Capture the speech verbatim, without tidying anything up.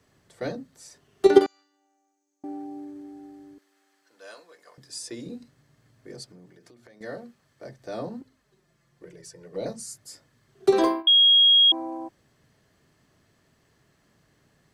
frets. And then we're going to C. We just move little finger back down, releasing the rest.